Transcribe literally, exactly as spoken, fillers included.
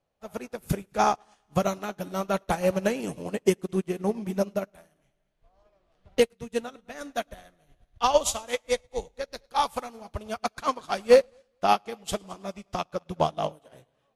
तफरी ते फरीका वराना गल्लां दा टाइम नहीं, हुण एक दूजे नूं मिलन दा टाइम है, एक दूजे नाल बहन दा टाइम है। आओ सारे एक हो के ते काफरां नूं अपणियां अखां विखाईए ताकि मुसलमानां दी ताकत दुबाला हो जाए।